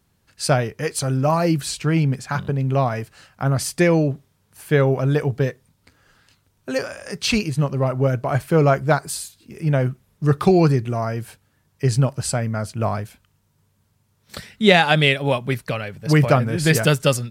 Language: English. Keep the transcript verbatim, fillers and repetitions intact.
say it's a live stream, it's happening mm. live, and I still feel a little bit, a little, cheat is not the right word, but I feel like that's, you know, recorded live is not the same as live. Yeah, I mean, well, we've gone over this. We've point. done this. This yeah. does doesn't